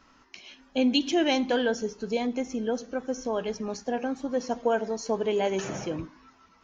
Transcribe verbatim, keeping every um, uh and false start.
En dicho evento los estudiantes y los profesores mostraron su desacuerdo sobre la decisión.